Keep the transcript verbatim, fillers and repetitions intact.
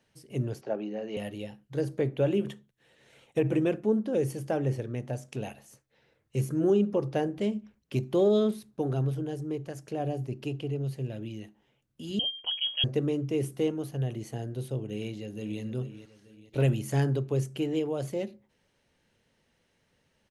en nuestra vida diaria respecto al libro. El primer punto es establecer metas claras. Es muy importante que todos pongamos unas metas claras de qué queremos en la vida y constantemente estemos analizando sobre ellas, debiendo, revisando, pues, qué debo hacer